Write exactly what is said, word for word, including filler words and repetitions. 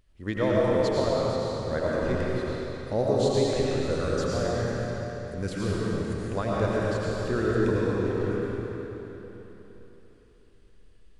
You read all the correspondence, write all the papers, all those state papers that are inspiring. In this room, blind deafness, theory of political